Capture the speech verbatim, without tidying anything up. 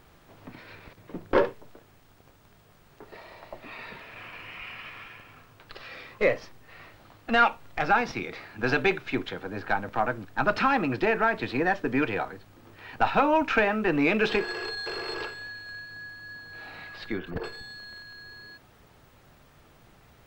Yes. Now, as I see it, there's a big future for this kind of product, and the timing's dead right, you see. That's the beauty of it. The whole trend in the industry... Excuse me.